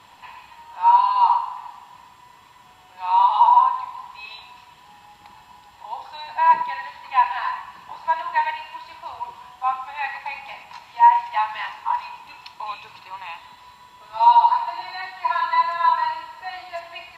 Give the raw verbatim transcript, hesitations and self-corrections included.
Åh, duktig hon är.